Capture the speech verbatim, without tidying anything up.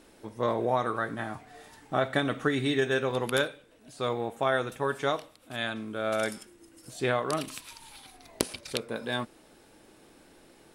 of uh, water right now. I've kind of preheated it a little bit, so we'll fire the torch up and uh, see how it runs. Set that down.